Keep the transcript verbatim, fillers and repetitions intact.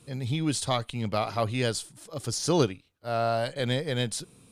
and he was talking about how he has a facility, uh, and it, and it's